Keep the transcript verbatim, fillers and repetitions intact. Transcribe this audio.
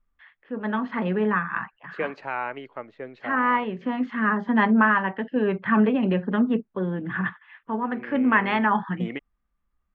คือมันต้องใช้เวลาอย่างเงี้ยค่ะเชื่องช้ามีความเชื่องใช่ช้าเชื่องช้าฉะนั้นมาแล้วก็คือทำได้อย่างเดียวคือต้องหยิบปืนค่ะเพราะว่ามันอืขึ้นมาแน่นอมน หนีไม่